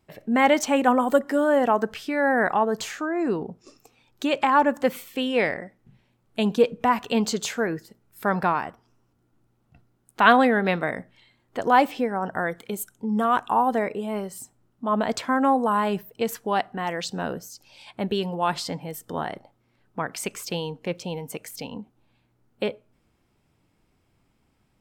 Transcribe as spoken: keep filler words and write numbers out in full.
Meditate on all the good, all the pure, all the true. Get out of the fear and get back into truth from God. Finally, remember that life here on earth is not all there is. Mama, eternal life is what matters most, and being washed in his blood. Mark sixteen, fifteen, and sixteen. It